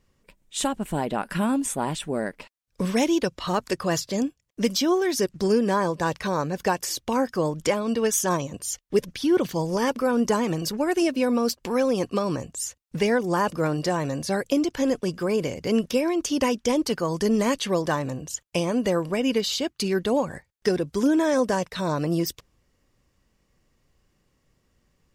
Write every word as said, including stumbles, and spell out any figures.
Shopify.com slash work. Ready to pop the question? The jewelers at Blue Nile dot com have got sparkle down to a science with beautiful lab-grown diamonds worthy of your most brilliant moments. Their lab-grown diamonds are independently graded and guaranteed identical to natural diamonds, and they're ready to ship to your door. Go to Blue Nile dot com and use